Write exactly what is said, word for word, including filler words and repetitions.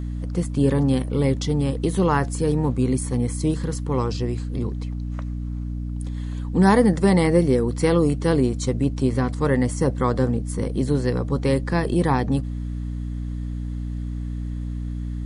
testiranje, lečenje, izolacija i mobilisanje svih raspoloživih ljudi. U naredne dve nedelje u celoj Italiji će biti zatvorene sve prodavnice, izuzev apoteka i radnji